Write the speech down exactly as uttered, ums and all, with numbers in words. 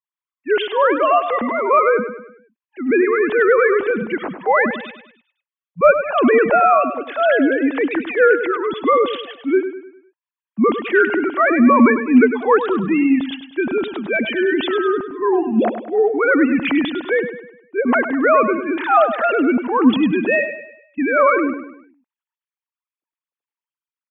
But tell me about the time that you think your character was most, most character-defining moment in the course of these business adventures, or, or whatever you choose to think that might be relevant and how it kind of informs you today. You know, I mean,